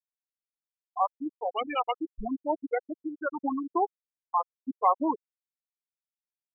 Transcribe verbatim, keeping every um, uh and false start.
আপনি সবারই আমাকে ফোন করে জিজ্ঞাসা করছেন কেন বলুন তো? আমি কি পাগল?